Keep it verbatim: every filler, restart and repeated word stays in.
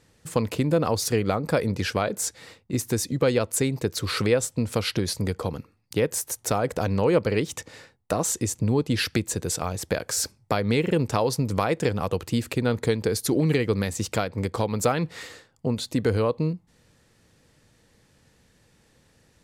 Von Kindern aus Sri Lanka in die Schweiz ist es über Jahrzehnte zu schwersten Verstößen gekommen. Jetzt zeigt ein neuer Bericht, das ist nur die Spitze des Eisbergs. Bei mehreren tausend weiteren Adoptivkindern könnte es zu Unregelmäßigkeiten gekommen sein und die Behörden